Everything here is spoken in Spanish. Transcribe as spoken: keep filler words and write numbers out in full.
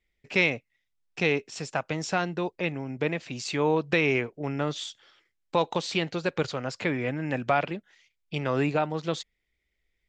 que, que se está pensando en un beneficio de unos pocos cientos de personas que viven en el barrio y no digamos los